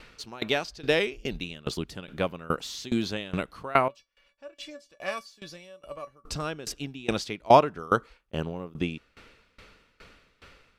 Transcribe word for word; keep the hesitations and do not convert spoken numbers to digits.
My guest today, Indiana's Lieutenant Governor Suzanne Crouch. Had a chance to ask Suzanne about her time as Indiana State Auditor and one of the